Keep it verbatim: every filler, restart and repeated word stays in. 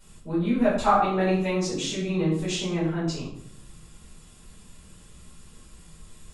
Would you have taught me many things in shooting and fishing and hunting?